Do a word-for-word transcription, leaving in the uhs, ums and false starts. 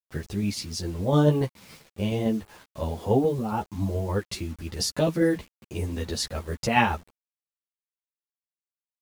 Chapter three, Season one, and a whole lot more to be discovered in the Discover tab.